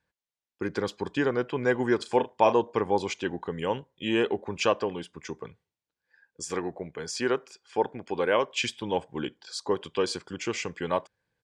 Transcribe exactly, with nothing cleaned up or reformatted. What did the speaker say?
При транспортирането неговият Форд пада от превозващия го камион и е окончателно изпочупен. За да го компенсират, Форд му подаряват чисто нов болид, с който той се включва в шампионат.